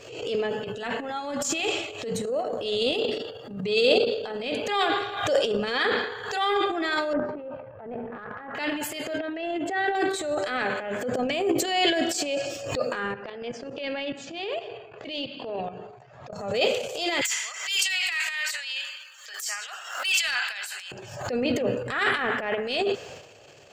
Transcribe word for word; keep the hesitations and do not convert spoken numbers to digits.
એમાં કેટલા ખૂણાઓ છે તો જુઓ એક બે અને ત્રણ તો એમાં ત્રણ ખૂણાઓ છે અને આ આકાર વિશે તો તમે જાણો છો આ આકાર તો તમે જોયેલો જ છે તો આ આકારને શું કહેવાય છે ત્રિકોણ તો હવે એના બીજો એક આકાર જોઈએ તો ચાલો બીજો આકાર જોઈએ તો મિત્રો આ આકાર મેં